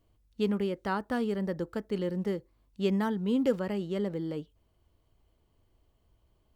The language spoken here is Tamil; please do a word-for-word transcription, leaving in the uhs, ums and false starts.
என்னுடைய தாத்தா இறந்த துக்கத்திலிருந்து என்னால் மீண்டு வர இயலவில்லை.